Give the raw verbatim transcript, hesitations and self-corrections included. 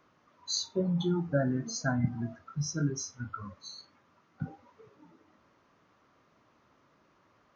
Spin Joe Ballard signed with Chrysalis Records.